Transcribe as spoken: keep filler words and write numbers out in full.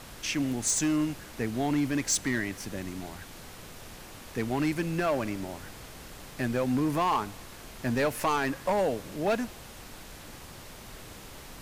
will soon, they won't even experience it anymore. They won't even know anymore. And they'll move on. And they'll find, oh, what?